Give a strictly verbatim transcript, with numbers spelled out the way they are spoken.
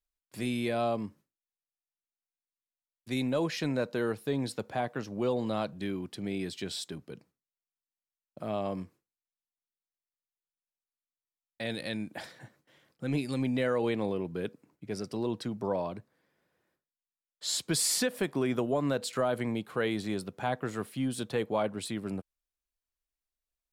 the um, the notion that there are things the Packers will not do, to me, is just stupid. Um, and and let me let me narrow in a little bit, because it's a little too broad. Specifically, the one that's driving me crazy is the Packers refuse to take wide receivers in the